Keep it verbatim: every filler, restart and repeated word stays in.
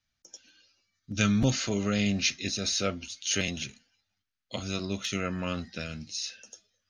The Mufu Range is a sub-range of the Luxura Mountains.